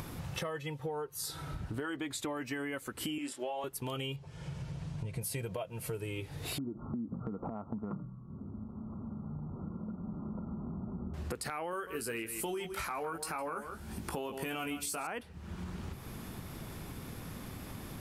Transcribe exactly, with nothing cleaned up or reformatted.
charging ports, very big storage area for keys, wallets, money. And you can see the button for the heated seat for the passenger. The tower is a fully power tower. Pull a pin on each side.